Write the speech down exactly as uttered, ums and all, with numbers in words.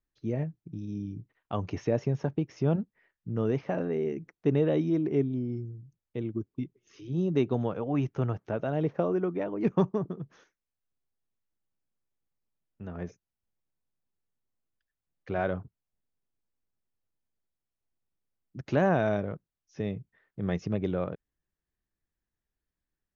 y aunque sea ciencia ficción, no deja de tener ahí el, el, el gusti- sí, de como, uy, esto no está tan alejado de lo que hago yo. No, es claro, claro, sí. Y más encima que lo,